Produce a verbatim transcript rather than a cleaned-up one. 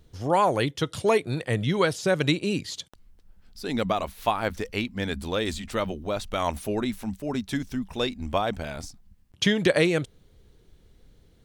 Raleigh to Clayton and U S seventy East. Seeing about a five to eight minute delay as you travel westbound forty from forty-two through Clayton bypass. Tune to A M